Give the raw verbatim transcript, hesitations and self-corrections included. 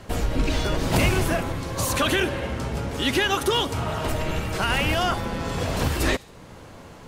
仕掛ける。行けノクト。はいよ。